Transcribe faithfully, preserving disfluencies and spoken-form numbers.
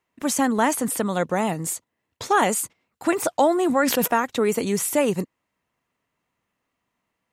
percent less than similar brands. Plus, Quince only works with factories that use safe and